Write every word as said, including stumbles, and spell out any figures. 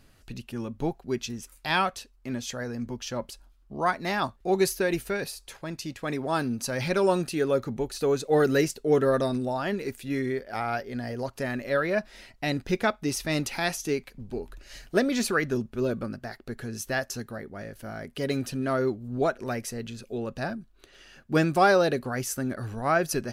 particular book, which is out in Australian bookshops right now, August thirty-first, twenty twenty-one. So head along to your local bookstores, or at least order it online if you are in a lockdown area, and pick up this fantastic book. Let me just read the blurb on the back, because that's a great way of uh, getting to know what Lakes Edge is all about. When Violetta Graceling arrives at the